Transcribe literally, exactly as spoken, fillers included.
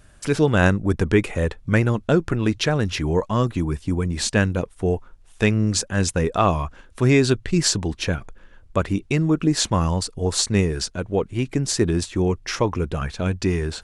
This little man with the big head may not openly challenge you or argue with you when you stand up for things as they are, for he is a peaceable chap, but he inwardly smiles or sneers at what he considers your troglodyte ideas.